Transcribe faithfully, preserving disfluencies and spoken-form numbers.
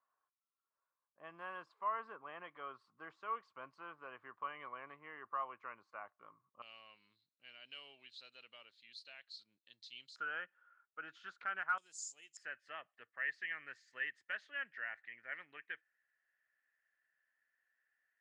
And then as far as Atlanta goes, they're so expensive that if you're playing Atlanta here, you're probably trying to stack them. Um, and I know we've said that about a few stacks and, and teams today, but it's just kind of how this slate sets up. The pricing on this slate, especially on DraftKings, I haven't looked at